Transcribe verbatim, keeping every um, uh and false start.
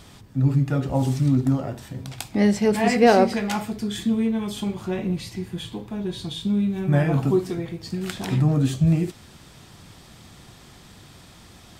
Dan hoef je niet telkens alles opnieuw het wiel uit te vinden. Ja, dat is heel nee, visueel ook. En af en toe snoeien, want sommige initiatieven stoppen. Dus dan snoeien en nee, dan groeit er weer iets nieuws aan. Dat doen we dus niet.